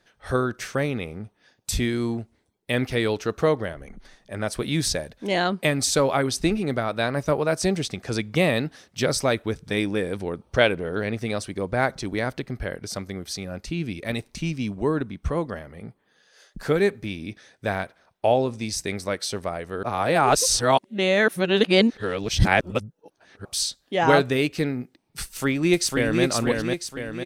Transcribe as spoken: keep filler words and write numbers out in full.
her training to M K Ultra programming. And that's what you said. Yeah. And so I was thinking about that and I thought, well, that's interesting. Because again, just like with They Live or Predator or anything else we go back to, we have to compare it to something we've seen on T V. And if T V were to be programming, could it be that all of these things like Survivor, yeah. where they can freely experiment freely on what experiment